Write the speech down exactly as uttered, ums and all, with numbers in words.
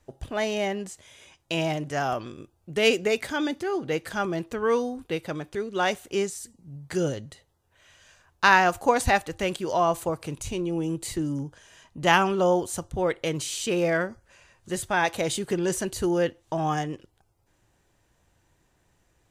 plans, and um, they they coming through. They coming through. They coming through. Life is good. I, of course, have to thank you all for continuing to download, support, and share this podcast. You can listen to it on